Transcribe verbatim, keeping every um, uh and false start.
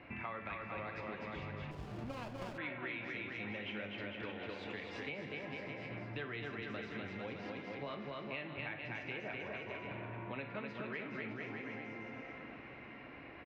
Powered by Clorox. Not every race can measure up to Joel's strict standards. Their races must be moist, plump, and packed to stay that way. When it comes to racing,